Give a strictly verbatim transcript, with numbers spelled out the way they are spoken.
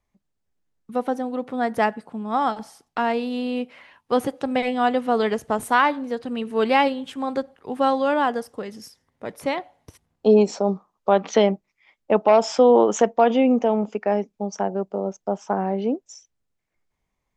Vou fazer um grupo no WhatsApp com nós. Aí você também olha o valor das passagens, eu também vou olhar e a gente manda o valor lá das coisas. Pode ser? Isso, pode ser. Eu posso. Você pode, então, ficar responsável pelas passagens.